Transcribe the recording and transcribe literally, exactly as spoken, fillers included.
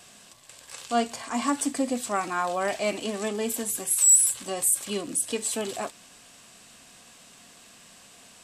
Like, I have to cook it for an hour, and it releases this, this fumes. Keeps really, uh,